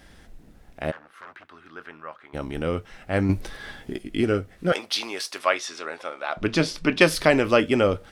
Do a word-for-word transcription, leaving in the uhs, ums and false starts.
um, from people who live in Rockingham, you know, um, you know, not ingenious devices or anything like that, but just, but just kind of like, you know,